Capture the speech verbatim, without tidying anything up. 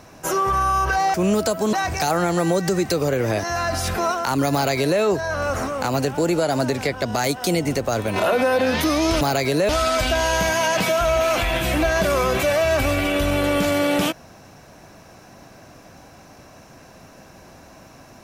শূন্যতাপূর্ণ, কারণ আমরা মধ্যবিত্ত ঘরের ভাইয়া। আমরা মারা গেলেও আমাদের পরিবার আমাদেরকে একটা বাইক কিনে দিতে পারবে না। মারা গেলেও